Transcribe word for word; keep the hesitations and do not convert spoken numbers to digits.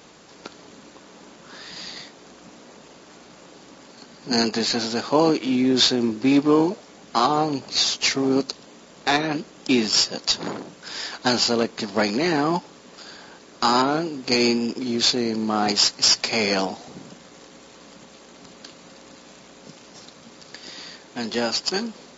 And this is the whole using Vivo and Strut and Exit. I'm selecting right now and again using my scale and adjusting.